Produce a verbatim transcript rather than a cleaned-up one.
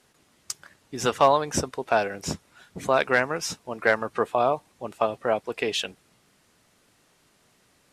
Use the following simple patterns: flat grammars, one grammar per file, one file per application.